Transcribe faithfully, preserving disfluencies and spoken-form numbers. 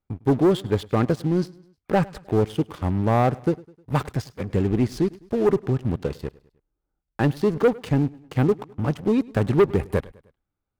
بہٕ گوس ریسٹورانٹس منٛز پرٛٮ۪تھ کورسُک ہموار تہٕ وقتس پٮ۪ٹھ ڈلیوری سۭتۍ پوٗرٕ پٲٹھۍ متٲثر۔ امہ سۭتۍ گوٚو کھٮ۪ن کھٮ۪نُک مجموعی تجربہٕ بہتر۔